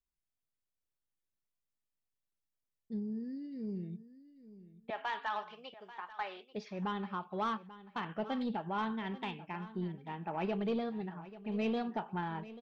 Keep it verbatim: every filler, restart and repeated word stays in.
อืมเดี๋ยวป่านจะเอาเทคนิคคุณตั๊กไปไปใช้บ้างนะคะเพราะว่าป่านก็จะมีแบบว่างานแต่งกลางปีเหมือนกันแต่ว่ายังไม่ได้เริ่มเลยนะคะยังไม่ได้เริ่มกลับมา